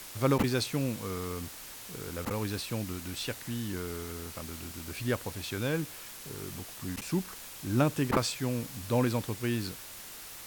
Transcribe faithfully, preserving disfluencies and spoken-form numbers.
valorisation, euh, euh, la valorisation de, de circuits, euh, enfin de, de, de filières professionnelles, euh, beaucoup plus souple, l'intégration dans les entreprises